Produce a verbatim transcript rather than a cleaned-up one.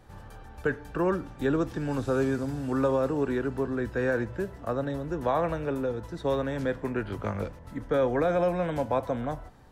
Petrol எழுபத்தி மூணு சதவீதம் உள்ளவாறு ஒரு எரிபொருளை தயாரித்து அதனை வந்து வாகனங்களில் வச்சு சோதனையை மேற்கொண்டுட்டு இருக்காங்க. இப்போ உலகளவில் நம்ம பார்த்தோம்னா